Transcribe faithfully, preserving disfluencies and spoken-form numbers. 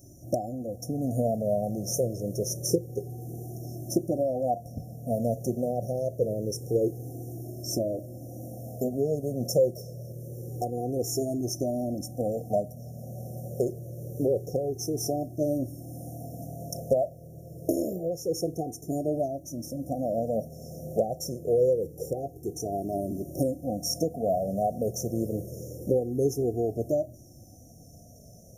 bang their tuning hammer on these things and just chipped it, chipped it all up, and that did not happen on this plate. So it really didn't take, I mean, I'm going to sand this down and spray it like eight more coats or something, but also sometimes candle wax and some kind of other waxy oil or crap gets on there and the paint won't stick well, and that makes it even more miserable. But that